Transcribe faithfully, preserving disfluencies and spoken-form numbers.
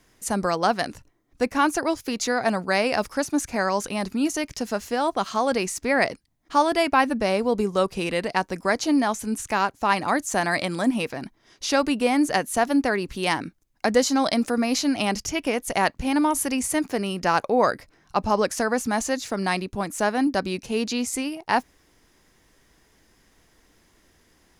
December eleventh. The concert will feature an array of Christmas carols and music to fulfill the holiday spirit. Holiday by the Bay will be located at the Gretchen Nelson Scott Fine Arts Center in Lynn Haven. Show begins at seven thirty p.m. Additional information and tickets at panama city symphony dot org. A public service message from ninety point seven W K G C F